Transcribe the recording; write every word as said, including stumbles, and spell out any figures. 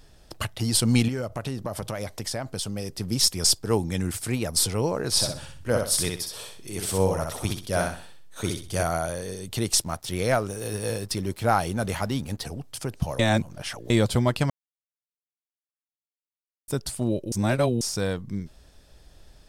parti som Miljöpartiet, bara för att ta ett exempel, som är till viss del sprungen ur fredsrörelsen, plötsligt för att skicka skicka krigsmateriel till Ukraina. Det hade ingen trott för ett par år sedan. Jag tror man kan två år